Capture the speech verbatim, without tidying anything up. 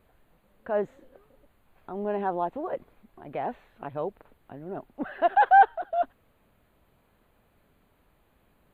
because I'm going to have lots of wood, I guess, I hope, I don't know.